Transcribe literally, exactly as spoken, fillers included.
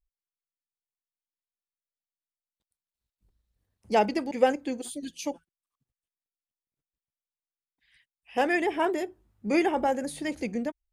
Ya bir de bu güvenlik duygusunu da çok hem öyle hem de böyle haberlerin sürekli gündem